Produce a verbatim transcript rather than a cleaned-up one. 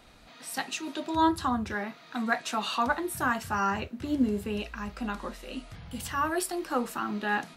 Sexual double entendre and retro horror and sci-fi B-movie iconography. Guitarist and co-founder